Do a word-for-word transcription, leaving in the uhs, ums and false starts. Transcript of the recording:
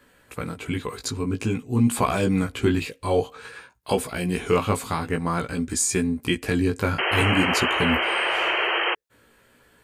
natürlich euch zu vermitteln und vor allem natürlich auch auf eine Hörerfrage mal ein bisschen detaillierter eingehen zu können.